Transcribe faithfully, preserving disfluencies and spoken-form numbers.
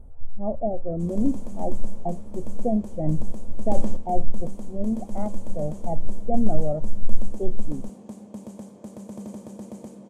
However, many types of suspension, such as the swing axle, have similar issues.